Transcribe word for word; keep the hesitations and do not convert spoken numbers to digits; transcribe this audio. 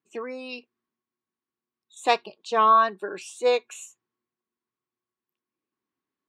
three, Second John verse six,